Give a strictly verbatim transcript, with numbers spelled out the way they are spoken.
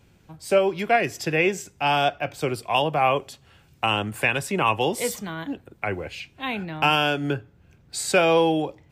So, you guys, today's uh, episode is all about um, fantasy novels. It's not. I wish. I know. Um. So,